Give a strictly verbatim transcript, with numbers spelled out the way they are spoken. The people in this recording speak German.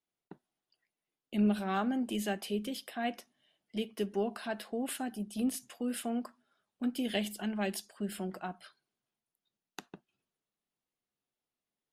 Im Rahmen dieser Tätigkeit legte Burkhard Hofer die Dienstprüfung und die Rechtsanwaltsprüfung ab.